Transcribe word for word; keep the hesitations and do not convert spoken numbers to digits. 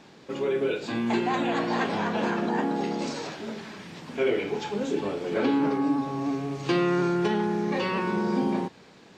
twenty minutes. Anyway, which one is it, by the way?